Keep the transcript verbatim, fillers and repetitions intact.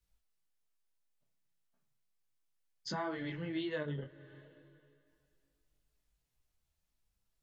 O sea, vivir mi vida, digo.